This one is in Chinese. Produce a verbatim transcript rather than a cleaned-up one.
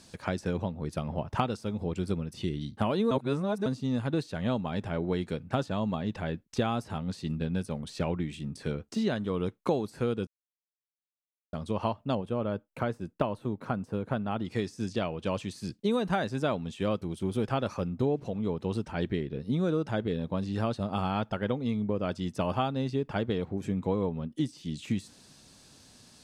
开车晃回彰化，他的生活就这么的惬意。好，因为可是他担心呢，他就想要买一台 Wagon， 他想要买一台加长型的那种小旅行车。既然有了购车的，想说好，那我就要来开始到处看车，看哪里可以试驾，我就要去试。因为他也是在我们学校读书，所以他的很多朋友都是台北人。因为都是台北人的关系，他想啊，大概都英英波达基找他那些台北的狐群狗友们一起去